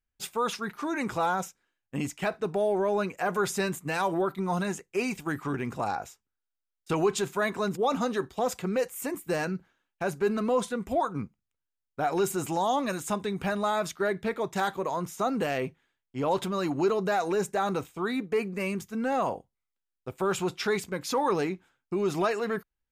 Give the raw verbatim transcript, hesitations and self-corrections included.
first recruiting class, and he's kept the ball rolling ever since, now working on his eighth recruiting class. So which of Franklin's one hundred plus commits since then has been the most important? That list is long, and it's something Penn Lab's Greg Pickle tackled on Sunday. He ultimately whittled that list down to three big names to know. The first was Trace McSorley, who was lightly recruited.